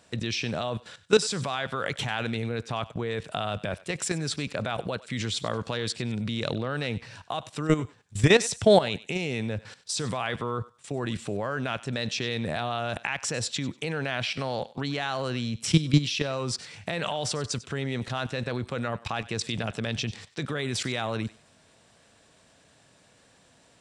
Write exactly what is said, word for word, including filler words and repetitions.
edition of the Survivor Academy. I'm going to talk with uh, Beth Dixon this week about what future Survivor players can be learning up through this point in Survivor forty-four, not to mention uh, access to international reality T V shows and all sorts of premium content that we put in our podcast feed, not to mention the greatest reality